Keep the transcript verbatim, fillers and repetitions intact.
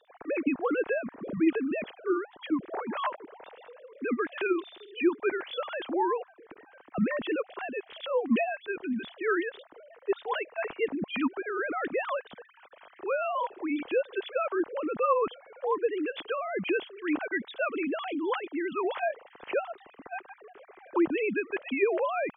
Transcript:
Maybe one of them will be the next Earth two point oh. Number two, Jupiter-sized world. Imagine a planet so massive and mysterious, it's like a hidden Jupiter in our galaxy. Well, we just discovered one of those, orbiting a star just three hundred seventy-nine light years away. Just, we named it the T O I